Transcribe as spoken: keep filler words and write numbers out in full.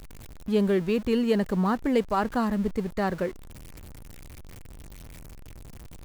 எங்கள் வீட்டில் எனக்கு மாப்பிள்ளை பார்க்க ஆரம்பித்து விட்டார்கள்